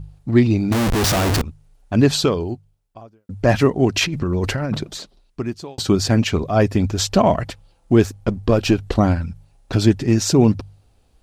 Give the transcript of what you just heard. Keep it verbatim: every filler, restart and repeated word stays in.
really need this item? And if so, are there better or cheaper alternatives? But it's also essential, I think, to start with a budget plan, because it is so important